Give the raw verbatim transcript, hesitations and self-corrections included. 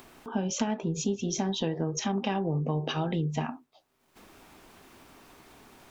去沙田獅子山隧道參加緩步跑練習。